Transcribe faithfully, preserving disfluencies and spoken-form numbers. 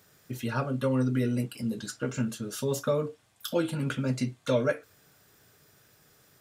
If you haven't, don't worry, there'll be a link in the description to the source code, or you can implement it direct